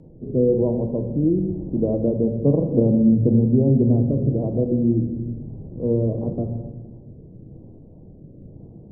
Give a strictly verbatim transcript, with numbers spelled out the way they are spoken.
Ke ruang otopsi sudah ada dokter dan kemudian jenazah sudah ada di uh, atas